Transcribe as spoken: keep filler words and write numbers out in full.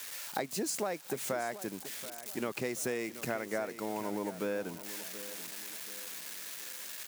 I just like the fact, and you know, Casey kind of got it going a little bit, and